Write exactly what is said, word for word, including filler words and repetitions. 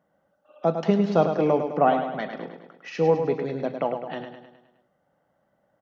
A thin circle of bright metal showed between the top and